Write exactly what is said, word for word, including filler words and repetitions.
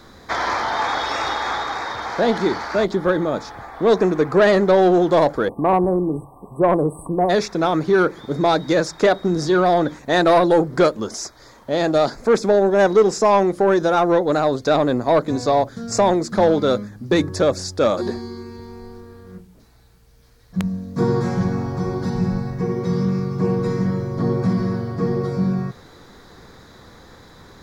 Thank you. Thank you very much. Welcome to the Grand Ole Opry. My name is Johnny Smashed, and I'm here with my guests, Captain Zeron and Arlo Gutless. And uh, first of all, we're going to have a little song for you that I wrote when I was down in Arkansas. The song's called uh, Big Tough Stud.